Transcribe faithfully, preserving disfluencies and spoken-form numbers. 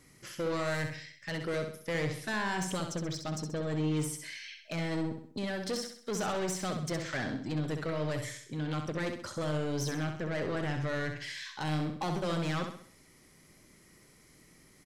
before, kind of grew up very fast, lots of responsibilities. And, you know, just was always felt different, you know, the girl with, you know, not the right clothes or not the right whatever. Um, although on the outside,